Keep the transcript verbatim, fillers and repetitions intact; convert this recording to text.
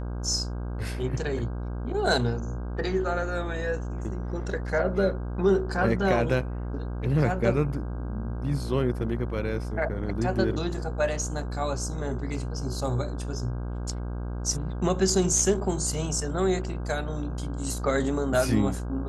Entra aí. E, mano, três horas da manhã, assim, você encontra cada. Mano, cada. É cada. Um, não, cada... cada bizonho também que aparece, né, cara? É cada doido que aparece na cal, assim, mano, porque, tipo assim, só vai. Tipo assim. Se uma pessoa em sã consciência não ia clicar num link de Discord mandado numa,